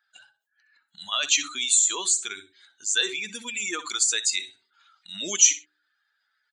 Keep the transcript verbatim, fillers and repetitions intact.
Мачеха и сестры завидовали ее красоте. Муч...